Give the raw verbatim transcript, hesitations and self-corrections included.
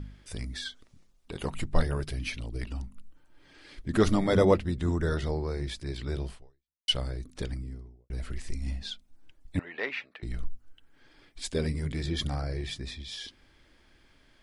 things that occupy our attention all day long. Because no matter what we do, there's always this little voice inside telling you what everything is in relation to you. It's telling you this is nice, this is